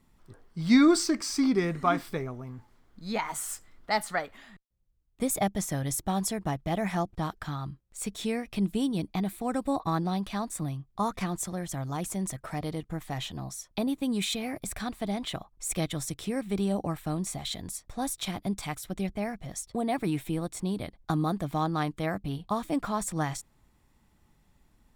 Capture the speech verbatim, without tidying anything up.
You succeeded by failing. Yes, that's right. This episode is sponsored by BetterHelp dot com. Secure, convenient, and affordable online counseling. All counselors are licensed, accredited professionals. Anything you share is confidential. Schedule secure video or phone sessions, plus chat and text with your therapist whenever you feel it's needed. A month of online therapy often costs less.